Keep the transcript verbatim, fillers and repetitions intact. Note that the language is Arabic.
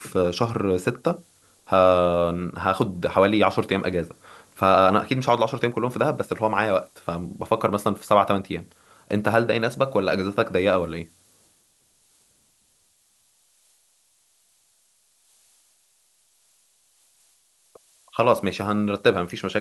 في شهر ستة ه- هاخد حوالي عشر ايام اجازه. فانا اكيد مش هقعد ال عشر ايام كلهم في دهب، بس اللي هو معايا وقت، فبفكر مثلا في سبعة تمن ايام. انت هل ده يناسبك ولا اجازتك ضيقه ولا ايه؟ خلاص ماشي، هنرتبها، مفيش مشاكل.